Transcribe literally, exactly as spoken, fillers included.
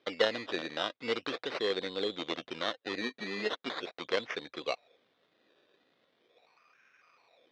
വാഗ്ദാനം ചെയ്യുന്ന നിർദ്ദിഷ്ട സേവനങ്ങളെ വിവരിക്കുന്ന ഒരു യു എസ് പി സൃഷ്ടിക്കാൻ ശ്രമിക്കുക.